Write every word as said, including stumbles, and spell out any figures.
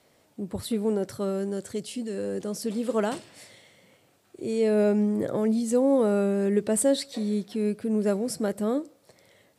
Nous poursuivons notre, notre étude dans ce livre-là. Et euh, en lisant euh, le passage qui, que, que nous avons ce matin,